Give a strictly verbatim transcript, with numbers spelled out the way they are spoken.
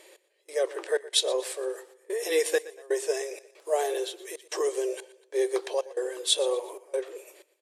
you got to prepare yourself for anything and everything. Ryan has he's proven to be a good player, and so I